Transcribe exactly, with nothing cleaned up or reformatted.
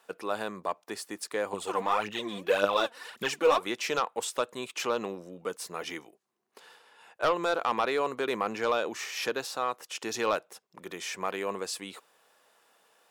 Betlehem baptistického shromáždění déle, než byla většina ostatních členů vůbec naživu. Elmer a Marion byli manželé už šedesát čtyři let, když Marion ve svých